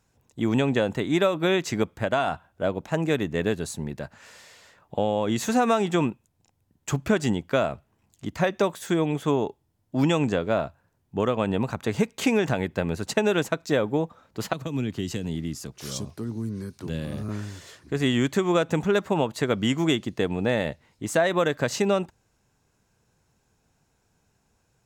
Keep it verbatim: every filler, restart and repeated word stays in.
이 운영자한테 일억을 지급해라라고 판결이 내려졌습니다. 어, 이 수사망이 좀 좁혀지니까 이 탈덕 수용소 운영자가 뭐라고 하냐면 갑자기 해킹을 당했다면서 채널을 삭제하고 또 사과문을 게시하는 일이 있었고요. 진짜 떨고 있네 또. 네. 그래서 이 유튜브 같은 플랫폼 업체가 미국에 있기 때문에 이 사이버레카 신원